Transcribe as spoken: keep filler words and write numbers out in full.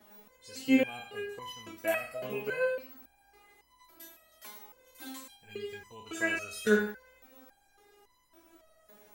Just heat them up and push them back a little bit. And then you can pull the transistor